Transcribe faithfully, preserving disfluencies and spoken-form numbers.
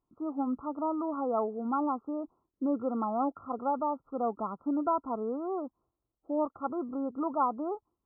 जे हमथाग्रा लहायाव हमालासे नोगोरमायाव खारग्रा बासफोराव गाखोनो बाथारो। हरखाबै ब्रेकल' गादो,